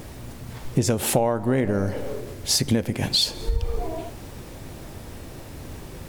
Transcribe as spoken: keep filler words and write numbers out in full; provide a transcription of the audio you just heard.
is of far greater significance.